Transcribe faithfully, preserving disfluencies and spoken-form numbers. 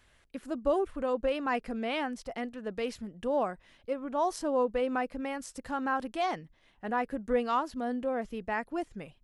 If the boat would obey my commands to enter the basement door, it would also obey my commands to come out again, and I could bring Ozma and Dorothy back with me.